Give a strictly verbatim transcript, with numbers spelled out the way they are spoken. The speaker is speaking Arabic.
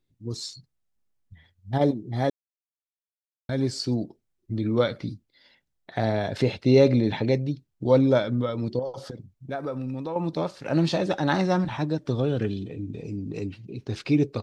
بص، هل هل هل السوق دلوقتي آه في احتياج للحاجات دي ولا بقى متوفر؟ لا، بقى الموضوع متوفر. انا مش عايز، انا عايز اعمل حاجه تغير ال- ال- ال- ال- التفكير